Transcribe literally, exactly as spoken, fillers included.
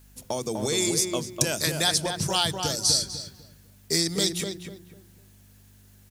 are the ways of death. And that's what pride does. It makes you